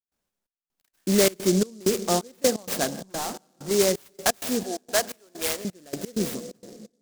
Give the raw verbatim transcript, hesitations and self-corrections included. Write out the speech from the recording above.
Il a été nommé en référence à Bula, déesse assyro-babylonienne de la guérison.